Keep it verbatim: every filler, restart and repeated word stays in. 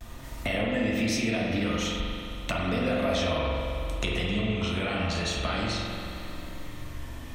Era un edifici grandiós, també de rajol, que tenia uns grans espais